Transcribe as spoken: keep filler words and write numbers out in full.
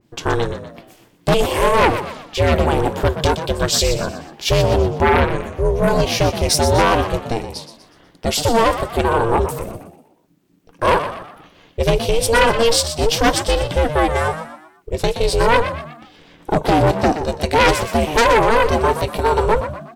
tournament. They have turned away a productive receiver, Jalen Barton, who really showcased a lot of good things. They're still out for Kennard Rumfield. Oh, you think he's not at least interested in camp right now? You think he's not? Okay, with the, the, the guys that they have around him, I think Kennard Rumfield.